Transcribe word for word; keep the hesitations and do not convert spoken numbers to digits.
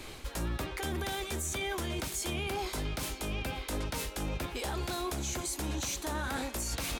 Когда нет сил идти, я научусь мечтать.